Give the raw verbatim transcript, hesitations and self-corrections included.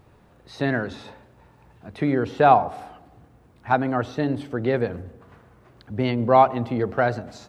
sinners to yourself, having our sins forgiven, being brought into your presence.